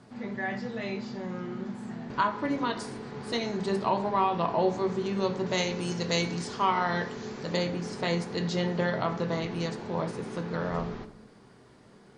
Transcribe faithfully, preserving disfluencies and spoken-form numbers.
Congratulations. I pretty much seen just overall the overview of the baby, the baby's heart, the baby's face, the gender of the baby, of course, it's a girl.